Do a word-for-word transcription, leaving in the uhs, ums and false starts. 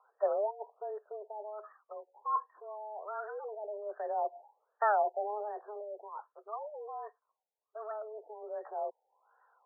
So we want to see each other with textual, well, I'm going to use for this first, and then we're going to turn into text. But go over the way you change your code.